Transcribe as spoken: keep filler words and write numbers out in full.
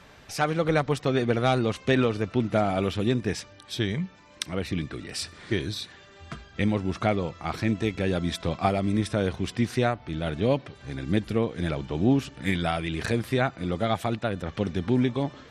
¿Sabes lo que le ha puesto de verdad los pelos de punta a los oyentes? Sí. A ver si lo intuyes. ¿Qué es? Hemos buscado a gente que haya visto a la ministra de Justicia, Pilar Llop, en el metro, en el autobús, en la diligencia, en lo que haga falta de transporte público,